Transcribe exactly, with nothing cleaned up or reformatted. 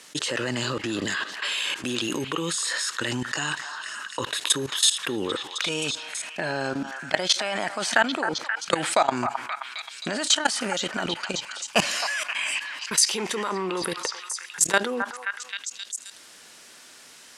červeného vína, bílý ubrus, sklenka, otcův stůl. Ty uh, bereš to jen jako srandu, doufám. Nezačala si věřit na duchy. A s kým tu mám mluvit? S Dadu?